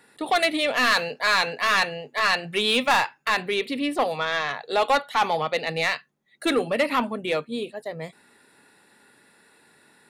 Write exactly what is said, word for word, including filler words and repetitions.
ทุกคนในทีมอ่านอ่านอ่านอ่านบรีฟอ่ะอ่านบรีฟที่พี่ส่งมาแล้วก็ทำออกมาเป็นอันเนี้ยคือหนูไม่ได้ทำคนเดียวพี่เข้าใจไหม